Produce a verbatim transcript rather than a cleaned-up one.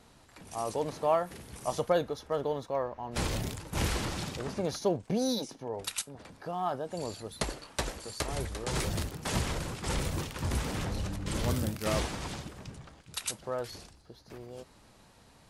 Uh, Golden Scar. Uh, suppress, suppress Golden Scar on me. Hey, this thing is so beast, bro. Oh my god, that thing was precise, bro. One thing drop. Suppress. Pistol there.